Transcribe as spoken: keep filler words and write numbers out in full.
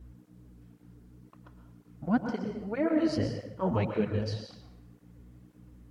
What did... Where is it? Oh my goodness.